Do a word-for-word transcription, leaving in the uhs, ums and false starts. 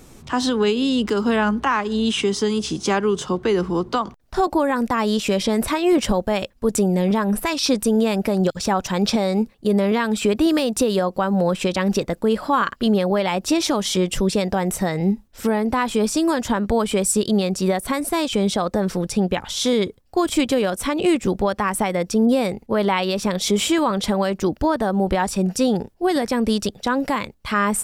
它是唯一一个会让大一学生一起加入筹备的活动。透过让大一学生参与筹备，不仅能让赛事经验更有效传承，也能让学弟妹借由观摩学长姐的规划，避免未来接手时出现断层。辅仁大学新闻传播学系一年级的参赛选手邓福庆表示，过去就有参与主播大赛的经验，未来也想持续往成为主播的目标前进。为了降低紧张感，他